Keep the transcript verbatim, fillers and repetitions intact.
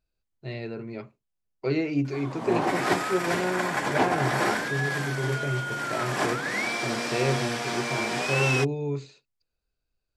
Eh, dormido. Oye, ¿y tú, y tú tenés, por ejemplo, buena, buena luz en ese tipo de cosas importantes? No sé, como que usa mucha luz.